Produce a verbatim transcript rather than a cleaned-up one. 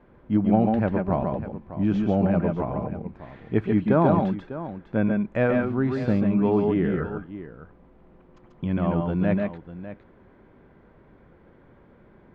you won't have a problem. You just won't have a problem. If you don't, then every single year, you know, the next